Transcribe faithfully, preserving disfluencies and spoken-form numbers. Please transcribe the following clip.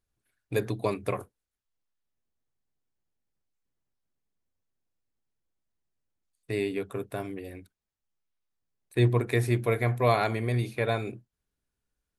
de tu control. Sí, yo creo también. Sí, porque si, por ejemplo, a mí me dijeran,